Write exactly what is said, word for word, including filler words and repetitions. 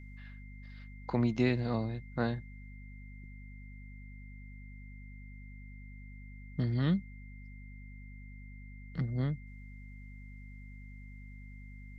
Comme idée, là, ouais. Ouais. Mhm, mhm.